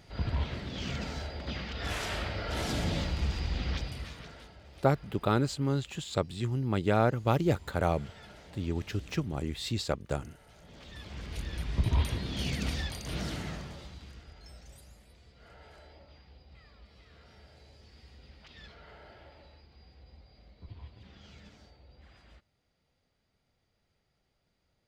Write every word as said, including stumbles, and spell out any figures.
تتھ دکانس منٛز چھ سبزی ہُند معیار واریاہ خراب تہٕ یہ وٕچھتھ چھ مایوسی سپدان۔